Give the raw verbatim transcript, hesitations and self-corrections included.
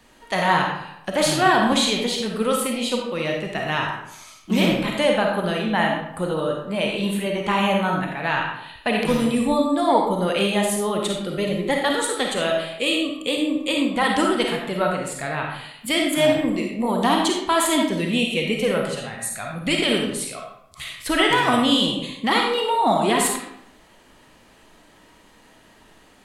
たら、私はもし私がグロッセリーショップをやってたら、ね、例えばこの今、このね、インフレで大変なんだから、やっぱりこの日本のこの円安をちょっとベネフィット、だってあの人たちは円、円、円、ドルで買ってるわけですから、全然もう何十パーセントの利益が出てるわけじゃないですか。もう出てるんですよ。それなのに、何にも安く